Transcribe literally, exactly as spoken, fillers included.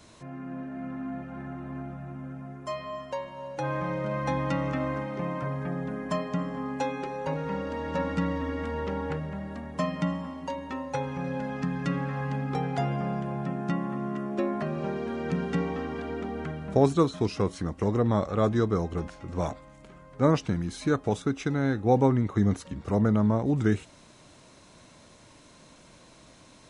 Pozdrav slušalcima programa Radio Beograd dva. Današnja emisija posvećena je globalnim klimatskim promjenama u dve hiljade